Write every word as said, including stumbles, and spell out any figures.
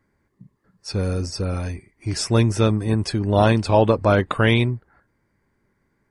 It says uh, he slings them into lines hauled up by a crane.